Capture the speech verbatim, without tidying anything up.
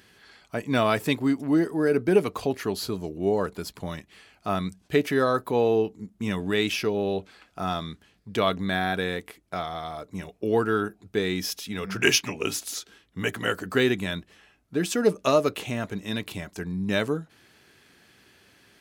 I, no, I think we, we're, we're at a bit of a cultural civil war at this point. Um, patriarchal, you know, racial, um, dogmatic, uh, you know, order-based, you know, traditionalists, make America great again. They're sort of of a camp and in a camp. They're never